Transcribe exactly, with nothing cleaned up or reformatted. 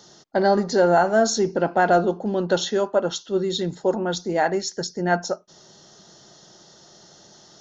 Analitza dades i prepara documentació per a estudis i informes diaris destinats a